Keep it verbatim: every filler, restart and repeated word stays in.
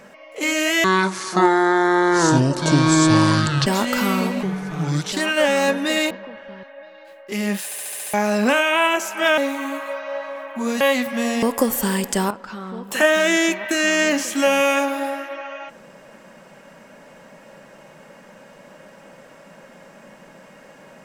Vocalfight dot com. Would you let me? If I lost me, would you save me? Vocalfight dot com. Take this love.